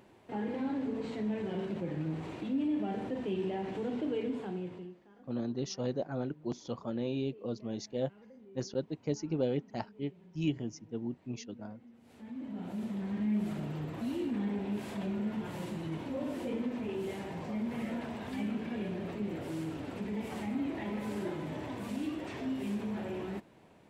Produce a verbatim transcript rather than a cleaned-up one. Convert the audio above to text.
کننده شاهد عمل گستاخانه یک آزمایشگر نسبت به کسی که برای تحقیق دیر رسیده بود می‌شدند.